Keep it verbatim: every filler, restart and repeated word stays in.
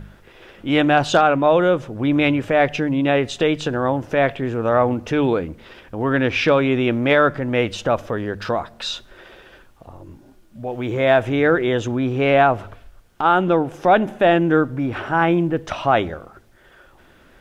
E M S Automotive, we manufacture in the United States in our own factories with our own tooling. And we're going to show you the American-made stuff for your trucks. Um, what we have here is we have on the front fender behind the tire,